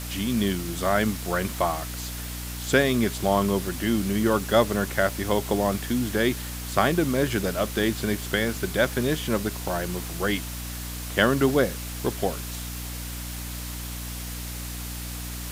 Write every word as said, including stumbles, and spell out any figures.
G News, I'm Brent Fox. Saying it's long overdue, New York Governor Kathy Hochul on Tuesday signed a measure that updates and expands the definition of the crime of rape. Karen DeWitt reports.